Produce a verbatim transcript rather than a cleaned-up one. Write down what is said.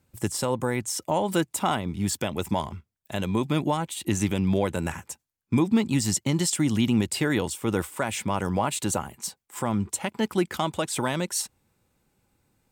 that celebrates all the time you spent with Mom. And a Movement watch is even more than that. Movement uses industry-leading materials for their fresh, modern watch designs, from technically complex ceramics